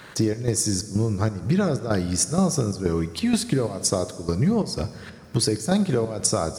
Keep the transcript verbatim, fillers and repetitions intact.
Yerine siz bunun hani biraz daha iyisini alsanız ve o iki yüz kilowatt saat kullanıyor olsa bu seksen kilowatt saat